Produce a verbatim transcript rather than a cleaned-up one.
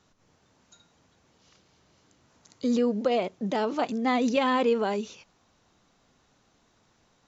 любэ давай наяривай